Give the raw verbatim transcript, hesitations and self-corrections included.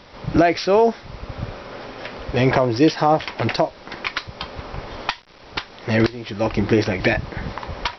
like so. Then comes this half on top, and everything should lock in place like that.